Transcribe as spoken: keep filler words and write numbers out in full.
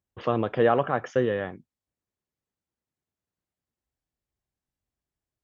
فاهمك، هي علاقة عكسية يعني.